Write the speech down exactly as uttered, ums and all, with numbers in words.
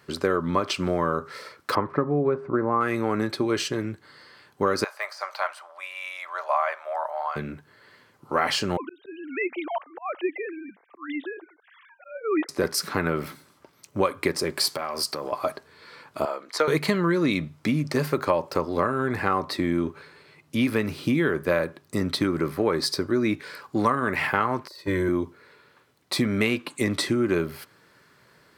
They're much more comfortable with relying on intuition, whereas I think sometimes we rely more on rational decision-making, on logic and reason. Uh, that's kind of what gets espoused a lot. Um, so it can really be difficult to learn how to even hear that intuitive voice, to really learn how to to make intuitive